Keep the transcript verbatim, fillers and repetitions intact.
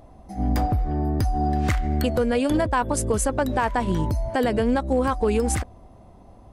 Ito na yung natapos ko sa pagtatahi, talagang nakuha ko yung